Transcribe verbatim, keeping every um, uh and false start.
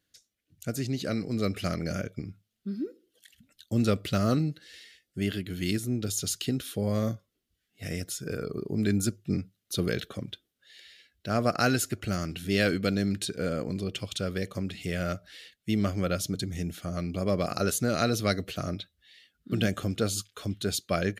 hat sich nicht an unseren Plan gehalten. Mhm. Unser Plan wäre gewesen, dass das Kind vor, ja jetzt äh, um den siebten zur Welt kommt. Da war alles geplant. Wer übernimmt äh, unsere Tochter, wer kommt her, wie machen wir das mit dem Hinfahren, blablabla, alles, ne? Alles war geplant. Und dann kommt das, kommt das Balk